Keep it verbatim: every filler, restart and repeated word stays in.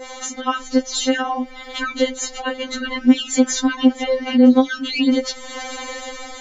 lost its shell, dropped its foot into an amazing swimming fin and elongated its